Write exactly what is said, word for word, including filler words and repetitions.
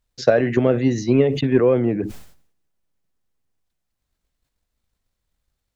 aniversário de uma vizinha que virou amiga.